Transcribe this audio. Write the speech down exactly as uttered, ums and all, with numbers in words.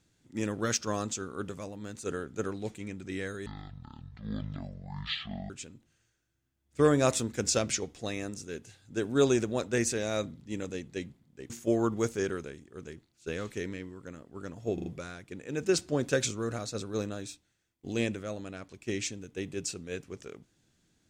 you know, restaurants or, or developments that are that are looking into the area and throwing out some conceptual plans that, that really the one they say, uh, you know, they, they, they forward with it, or they or they say, okay, maybe we're gonna we're gonna hold back. And and at this point, Texas Roadhouse has a really nice land development application that they did submit with a